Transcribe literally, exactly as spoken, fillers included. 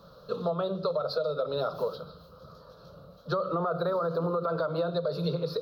momento para hacer determinadas cosas. Yo no me atrevo en este mundo tan cambiante para decir que es